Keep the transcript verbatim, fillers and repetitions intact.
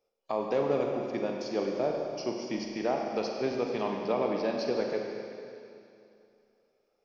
El deure de confidencialitat subsistirà després de finalitzar la vigència d'aquest.